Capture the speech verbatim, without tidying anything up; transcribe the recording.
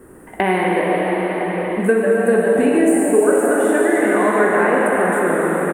And the, the biggest source of sugar in all of our diets comes from